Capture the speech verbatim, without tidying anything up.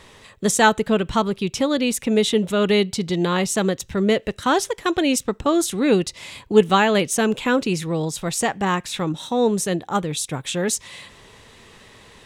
The South Dakota Public Utilities Commission voted to deny Summit's permit because the company's proposed route would violate some counties' rules for setbacks from homes and other structures.